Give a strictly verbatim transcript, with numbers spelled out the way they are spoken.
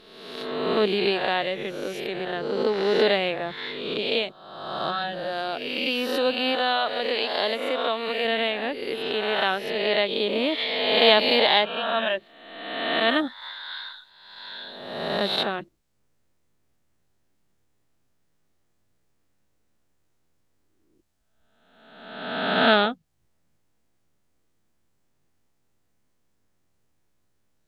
होली बेकार है फिर उसके बिना तो, तो वो तो रहेगा, ठीक है। और फीस वगैरह मतलब एक अलग से फॉर्म वगैरह रहेगा इसके लिए, डांस वगैरह के लिए, या फिर ऐसे हम रख है ना। अच्छा हाँ